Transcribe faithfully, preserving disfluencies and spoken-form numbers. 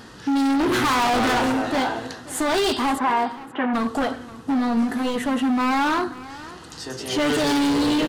名牌的，对，所以它才这么贵。那么我们可以说什么？这件衣